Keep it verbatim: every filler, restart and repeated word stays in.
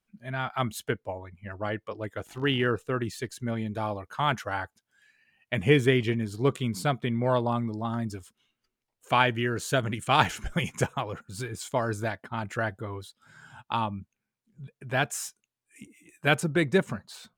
and I, I'm spitballing here, right? But like a three-year, thirty-six million dollars contract, and his agent is looking something more along the lines of five years, seventy-five million dollars as far as that contract goes. Um, that's that's a big difference.